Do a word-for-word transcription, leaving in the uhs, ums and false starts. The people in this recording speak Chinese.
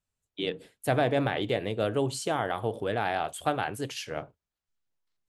也在外边买一点那个肉馅儿，然后回来啊汆丸子吃。